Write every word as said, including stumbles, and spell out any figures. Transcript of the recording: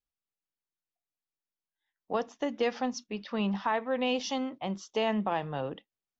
What's the difference between hibernation and standby mode?